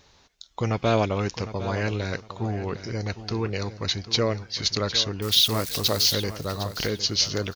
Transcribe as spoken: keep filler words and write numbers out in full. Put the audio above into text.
Kuna päeval võtab oma jälle Kuu ja Neptuuni opositsioon, siis tuleks sul just suhete osas säilitada konkreetsus ja selgus.